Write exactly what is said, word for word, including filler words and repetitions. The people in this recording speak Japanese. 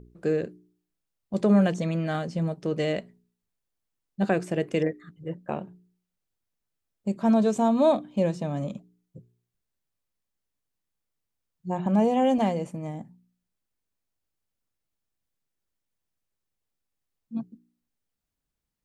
お友達みんな地元で仲良くされてる感じですか？で、彼女さんも広島に。いや、離れられないですね。